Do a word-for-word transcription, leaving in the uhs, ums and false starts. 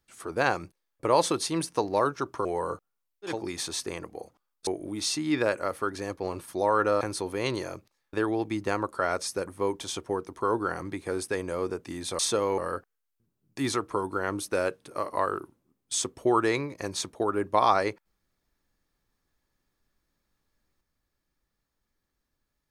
for them, but also it seems that the larger are politically sustainable. So we see that, uh, for example, in Florida, Pennsylvania, there will be Democrats that vote to support the program because they know that these are so are these are programs that uh, are supporting and supported by